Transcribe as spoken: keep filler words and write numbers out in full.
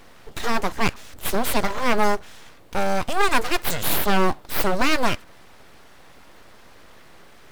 他的话，其实的话呢，呃，因为呢他只说属鸭嘛。